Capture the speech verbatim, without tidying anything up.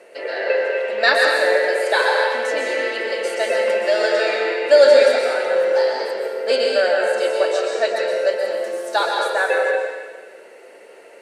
The massacre of his staff continued, even extending to villager, villagers on his lands. Lady Burroughs did what she could to convince them to stop the savagery.